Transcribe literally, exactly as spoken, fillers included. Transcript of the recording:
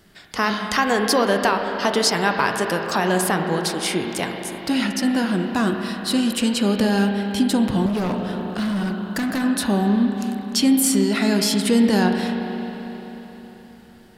他他能做得到，他就想要把这个快乐散播出去，这样子。对啊，真的很棒。所以全球的听众朋友，呃，刚刚从千慈还有席娟的